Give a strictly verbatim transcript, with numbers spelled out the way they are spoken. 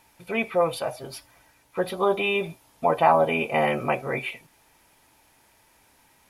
three processes: fertility, mortality, and migration.